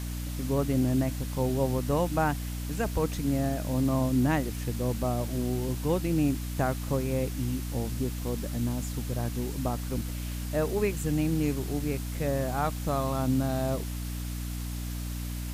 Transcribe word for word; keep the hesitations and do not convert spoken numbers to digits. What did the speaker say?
godine nekako u ovo doba započinje ono najljepše doba u godini, tako je i ovdje kod nas u gradu Bakru. Uvijek zanimljiv, uvijek aktualan,